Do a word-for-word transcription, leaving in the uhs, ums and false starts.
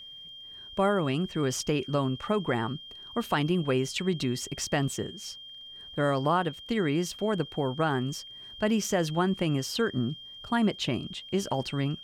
borrowing through a state loan program, or finding ways to reduce expenses. There are a lot of theories for the poor runs, but he says one thing is certain: climate change is altering